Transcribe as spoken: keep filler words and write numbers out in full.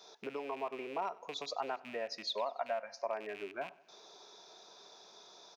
Gedung nomor lima khusus anak beasiswa, ada restorannya juga.